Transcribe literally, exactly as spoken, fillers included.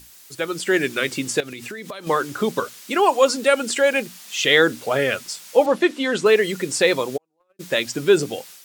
It was demonstrated in nineteen seventy-three by Martin Cooper. You know what wasn't demonstrated? Shared plans. Over fifty years later, you can save on one line thanks to Visible.